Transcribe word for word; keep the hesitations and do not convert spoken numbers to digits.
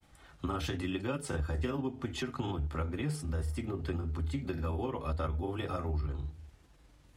Наша делегация хотела бы подчеркнуть прогресс, достигнутый на пути к договору о торговле оружием.